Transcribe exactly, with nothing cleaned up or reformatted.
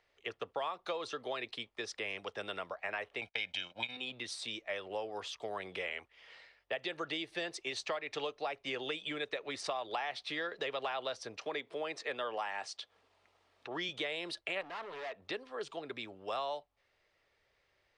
If the Broncos are going to keep this game within the number, and I think they do, we need to see a lower scoring game. That Denver defense is starting to look like the elite unit that we saw last year. They've allowed less than twenty points in their last three games. And not only that, Denver is going to be well